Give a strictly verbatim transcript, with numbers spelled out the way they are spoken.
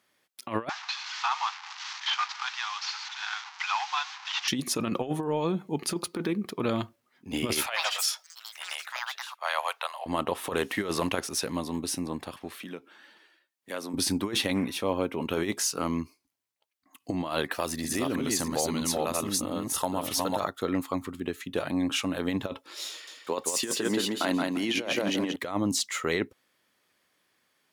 Alright. Amon, wie schaut's bei dir aus? Äh, Blaumann, nicht Sheets, sondern Overall, umzugsbedingt oder nee, was Feineres? Nee, nee, Quatsch. Ich war ja heute dann auch mal doch vor der Tür. Sonntags ist ja immer so ein bisschen so ein Tag, wo viele ja so ein bisschen durchhängen. Ich war heute unterwegs, ähm, um mal quasi die Seele ein bisschen baumeln zu lassen. Ein traumhaftes Wetter aktuell in Frankfurt, wie der Fiete eingangs schon erwähnt hat. Dort zierte mich ein Leisure Engineered Garments Trail